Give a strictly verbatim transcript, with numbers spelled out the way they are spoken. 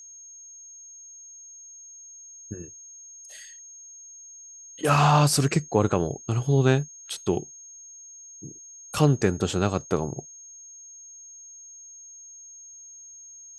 うん。いやー、それ結構あるかも。なるほどね。ちょっと、観点としてはなかったかも。